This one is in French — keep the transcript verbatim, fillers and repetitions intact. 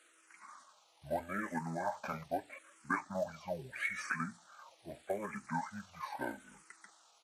Monet, Renoir, Caillebotte, Berthe Morisot ou Sisley ont peint les deux rives du fleuve.